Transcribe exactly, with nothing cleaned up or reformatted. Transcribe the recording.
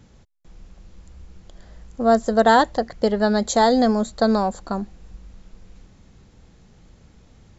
возврата к первоначальным установкам